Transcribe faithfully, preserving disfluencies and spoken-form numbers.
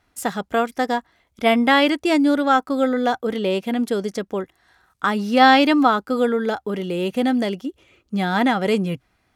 സഹപ്രവർത്തക രണ്ടായിരത്തി അഞ്ഞൂറ് വാക്കുകളുള്ള ഒരു ലേഖനം ചോദിച്ചപ്പോൾ അയ്യായിരം വാക്കുകളുള്ള ഒരു ലേഖനം നൽകി ഞാൻ അവരെ ഞെട്ടിച്ചു.